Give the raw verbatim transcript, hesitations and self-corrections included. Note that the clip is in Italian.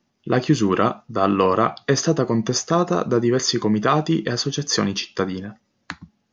La chiusura, da allora, è stata contestata da diversi comitati e associazioni cittadine.